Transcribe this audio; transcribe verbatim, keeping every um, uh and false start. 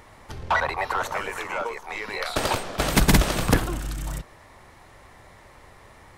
Perímetro establecido a diez mil pies.